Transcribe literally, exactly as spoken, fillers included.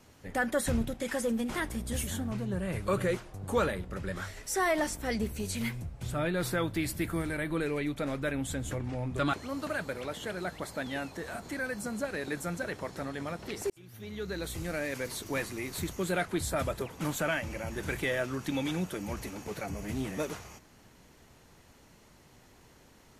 Tanto sono tutte cose inventate, giusto? Ci sono delle regole. Ok, qual è il problema? Silas fa il difficile. Silas è autistico e le regole lo aiutano a dare un senso al mondo. Ma non dovrebbero lasciare l'acqua stagnante, attira le zanzare e le zanzare portano le malattie. Sì. Il figlio della signora Evers, Wesley, si sposerà qui sabato. Non sarà in grande perché è all'ultimo minuto e molti non potranno venire. Beh,